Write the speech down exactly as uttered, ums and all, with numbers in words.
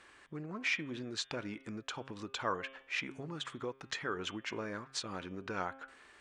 When once she was in the study in the top of the turret, she almost forgot the terrors which lay outside in the dark.